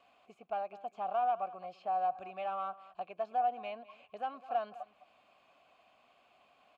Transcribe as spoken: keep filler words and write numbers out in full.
participar d'aquesta xerrada per conèixer de primera mà aquest esdeveniment és en Francesc